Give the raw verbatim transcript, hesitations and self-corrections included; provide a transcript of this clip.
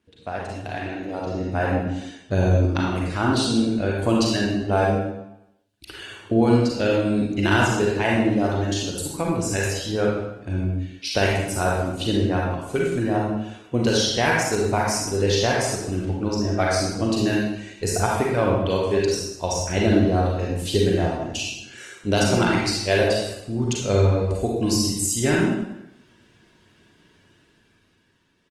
weiterhin ein, gerade in den beiden ähm, amerikanischen äh, Kontinenten bleiben. Und ähm, in Asien wird eine Milliarde Menschen dazukommen, das heißt hier ähm, steigt die Zahl von vier Milliarden auf fünf Milliarden. Und das stärkste Wachstum, oder der stärkste von den Prognosen her wachsende Kontinent ist Afrika, und dort wird es aus einer Milliarde werden vier Milliarden Menschen. Und das kann man eigentlich relativ gut äh, prognostizieren.